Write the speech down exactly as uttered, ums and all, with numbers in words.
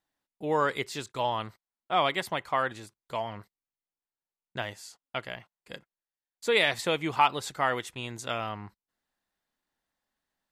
or it's just gone. Oh, I guess my card is just gone. Nice. Okay, good. So yeah, so if you hotlist a card, which means um,